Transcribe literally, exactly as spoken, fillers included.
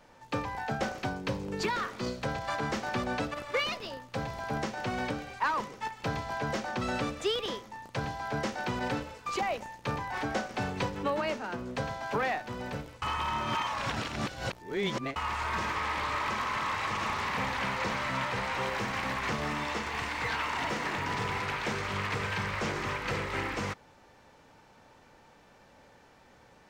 Josh! Randy! Albert! Dee Dee! Chase! Moeva! Fred! Weed man.